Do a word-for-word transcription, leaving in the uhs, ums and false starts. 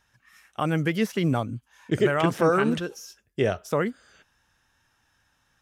Unambiguously none. There are some candidates. Yeah. Sorry?